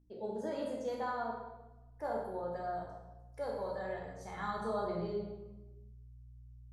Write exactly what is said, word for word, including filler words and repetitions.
我不是一直接到各国的各国的人想要做履历